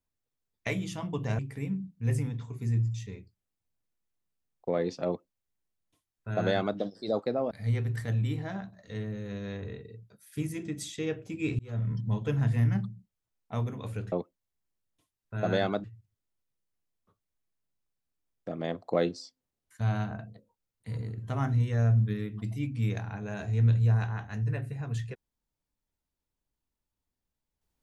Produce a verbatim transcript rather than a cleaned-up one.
اي شامبو تعمل كريم لازم يدخل فيه زيت الشيا. كويس أوي. طب هي مادة مفيدة وكده ولا؟ فهي بتخليها آه، في زيت الشيا بتيجي هي موطنها غانا او جنوب افريقيا. أوي. طب هي ف... مادة. تمام كويس. ف آه، طبعا هي ب- بتيجي على هي هي ع- عندنا فيها مشكلة